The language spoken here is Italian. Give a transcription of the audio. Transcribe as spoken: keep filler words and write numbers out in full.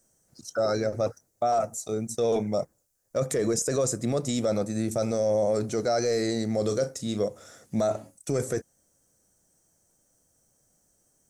Ciao, che ha fatto il pazzo, insomma. Ok, queste cose ti motivano, ti, ti fanno giocare in modo cattivo, ma tu effettivamente